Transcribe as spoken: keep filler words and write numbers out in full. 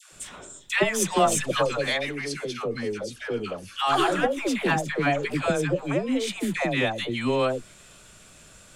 James wants to know about any research on Maven's fit enough. Uh, I don't think she has to, mate, because when she found out that you're